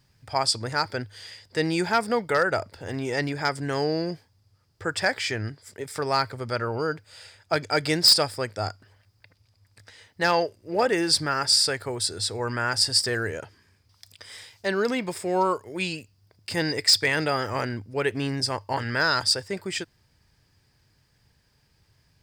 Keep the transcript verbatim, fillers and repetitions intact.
possibly happen, then you have no guard up, and you and you have no protection, for lack of a better word, against stuff like that. Now, what is mass psychosis or mass hysteria? And really, before we can expand on, on what it means en masse, I think we should